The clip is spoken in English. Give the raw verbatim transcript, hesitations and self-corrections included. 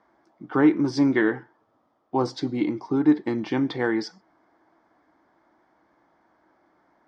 Great Mazinger was to be included in Jim Terry's